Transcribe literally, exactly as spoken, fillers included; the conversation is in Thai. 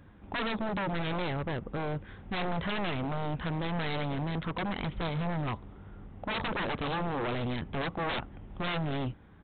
ก็เป็นคนดูมาแหละว่าแบบเอองานมึงท่าไหนมึงทำได้ไหมอะไรเงี้ยแมนเขาก็ไม่แอสไซน์ให้มึงหรอกกูว่าคนอื่นอาจจะว่างอยู่อะไรเงี้ยแต่ว่ากูอะว่างไง